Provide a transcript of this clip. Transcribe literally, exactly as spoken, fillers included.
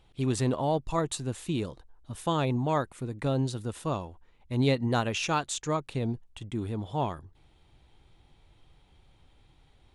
He was in all parts of the field, a fine mark for the guns of the foe, and yet not a shot struck him to do him harm.